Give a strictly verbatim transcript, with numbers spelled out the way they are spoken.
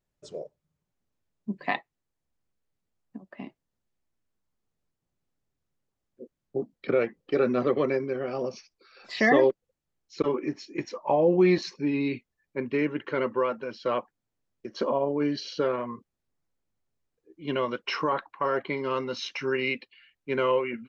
as well. Okay. Okay. Well, could I get another one in there, Alice? Sure. So, so it's it's always the, and David kind of brought this up, it's always, um, you know, the truck parking on the street, you know, you've